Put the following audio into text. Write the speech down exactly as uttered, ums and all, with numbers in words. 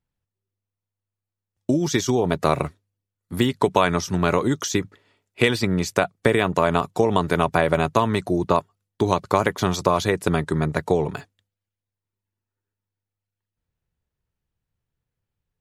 Uusi Suometar. Viikkopainos numero yksi Helsingistä perjantaina kolmantena päivänä tammikuuta tuhatkahdeksansataaseitsemänkymmentäkolme.